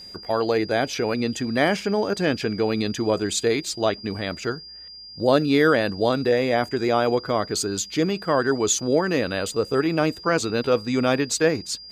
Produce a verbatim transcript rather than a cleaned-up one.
Parlay that showing into national attention going into other states like New Hampshire. One year and one day after the Iowa caucuses, Jimmy Carter was sworn in as the thirty-ninth President of the United States.